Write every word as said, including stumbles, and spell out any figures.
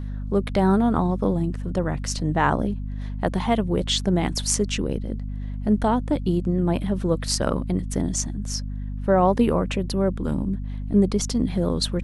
looked down on all the length of the Rexton Valley, at the head of which the manse was situated, and thought that Eden might have looked so in its innocence, for all the orchards were abloom, and the distant hills were